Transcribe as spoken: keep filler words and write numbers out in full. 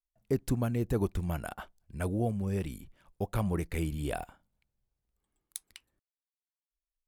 ĩtumanĩte gũtumana, naguo mweri ũkamũrĩka iria.